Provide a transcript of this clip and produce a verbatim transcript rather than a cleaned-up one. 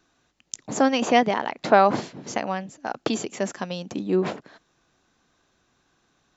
so next year there are like twelve sec ones uh P sixes coming into youth